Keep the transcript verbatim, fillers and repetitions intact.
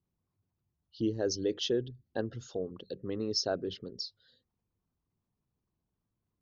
He has lectured and performed at many establishments.